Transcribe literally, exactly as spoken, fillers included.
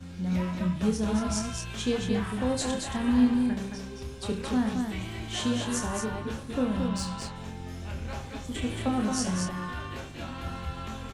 Now in his eyes, she had been forced to family and friends to plan. She had sided with Florence, which her father said.